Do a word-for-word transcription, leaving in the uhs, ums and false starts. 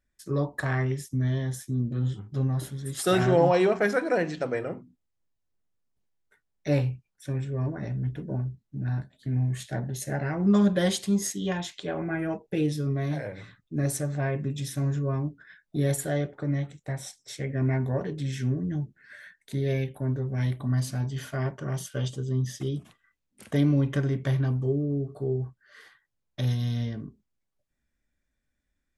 locais, né, assim, dos, dos nossos São João estados. aí é uma festa grande também, não? É, São João é muito bom, na- aqui no estado do Ceará. O Nordeste em si acho que é o maior peso, né, É. nessa vibe de São João. E essa época, né, que está chegando agora, de junho, que é quando vai começar de fato as festas em si. Tem muito ali Pernambuco,